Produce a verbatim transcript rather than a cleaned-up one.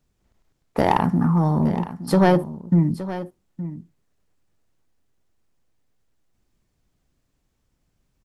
对啊，然后对啊，就会嗯就会嗯